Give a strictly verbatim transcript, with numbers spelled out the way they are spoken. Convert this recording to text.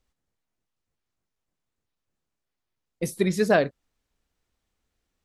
Es triste saber